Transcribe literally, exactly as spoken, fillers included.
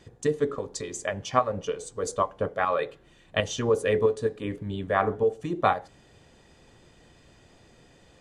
difficulties and challenges with Doctor Balik, and she was able to give me valuable feedback.